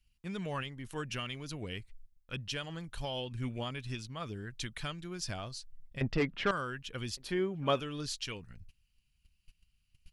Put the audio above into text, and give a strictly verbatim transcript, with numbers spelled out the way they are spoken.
In the morning, before Johnny was awake, a gentleman called who wanted his mother to come to his house and take charge of his two motherless children.